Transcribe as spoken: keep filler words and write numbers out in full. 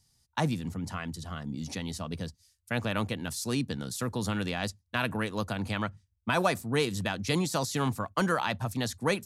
I've even from time to time used Genucel because, frankly, I don't get enough sleep and those circles under the eyes, not a great look on camera. My wife raves about Genucel serum for under-eye puffiness. Great